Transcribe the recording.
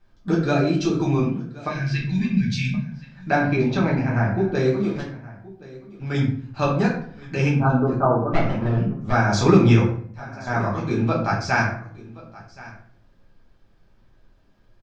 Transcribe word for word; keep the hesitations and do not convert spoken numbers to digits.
Đứt gãy chuỗi cung ứng và dịch Covid mười chín đang khiến cho ngành hàng hải quốc tế có nhiều ngành hàng hải quốc tế có nhiều mình hợp nhất để hình thành đội tàu có tải trọng lớn và số lượng nhiều tham gia vào các tuyến vận tải xa.